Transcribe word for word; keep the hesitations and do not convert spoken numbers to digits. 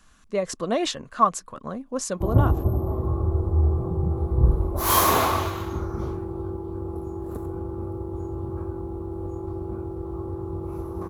The explanation, consequently, was simple enough.